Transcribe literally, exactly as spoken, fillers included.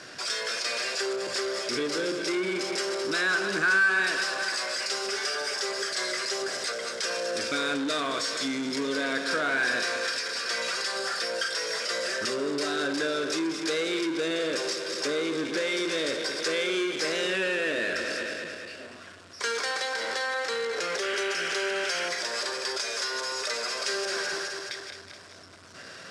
River deep, mountain high. If I lost you, would I cry? Oh, I love you, baby, baby, baby, baby.